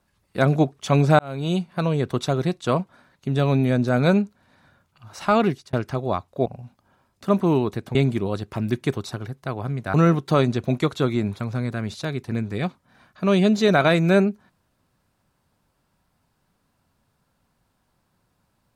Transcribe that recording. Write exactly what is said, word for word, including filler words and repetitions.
양국 정상이 하노이에 도착을 했죠. 김정은 위원장은 사흘을 기차를 타고 왔고 트럼프 대통령 비행기로 어젯밤 늦게 도착을 했다고 합니다. 오늘부터 이제 본격적인 정상회담이 시작이 되는데요. 하노이 현지에 나가 있는